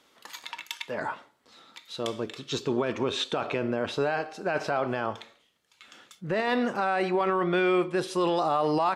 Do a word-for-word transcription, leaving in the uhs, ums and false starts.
There. So like just the wedge was stuck in there. So that's, that's out now. Then uh, you want to remove this little uh, lock